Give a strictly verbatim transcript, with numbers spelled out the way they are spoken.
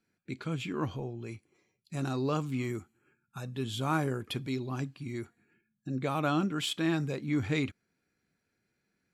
because you're holy, and I love you. I desire to be like you. And God, I understand that you hate